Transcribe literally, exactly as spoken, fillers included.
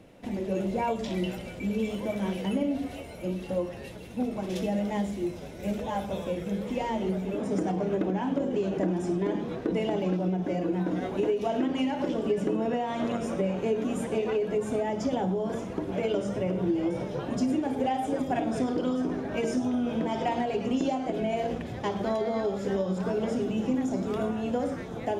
Mayor Yauki ni Tonang Anen untuk Bu Panitia Benassi el dato que Gutiari se está conmemorando el Día Internacional de la Lengua Materna. Y de igual manera, pues los diecinueve años de X L T C H, la voz de los tres ríos. Muchísimas gracias. Para nosotros es una gran alegría tener a todos los pueblos indígenas aquí reunidos, tanto